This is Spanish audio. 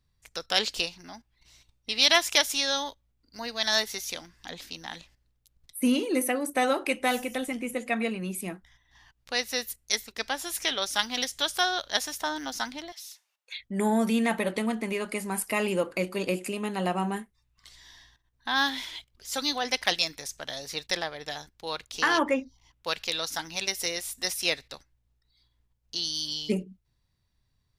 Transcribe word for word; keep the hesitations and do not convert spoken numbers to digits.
Total que, ¿no? Y vieras que ha sido muy buena decisión al final. ¿Sí? ¿Les ha gustado? ¿Qué tal? ¿Qué tal sentiste el cambio al inicio? Pues es, es lo que pasa es que Los Ángeles, ¿tú has estado, has estado en Los Ángeles? No, Dina, pero tengo entendido que es más cálido el, cl- el clima en Alabama. Ah, son igual de calientes, para decirte la verdad, Ah, porque, ok. porque Los Ángeles es desierto y, Sí.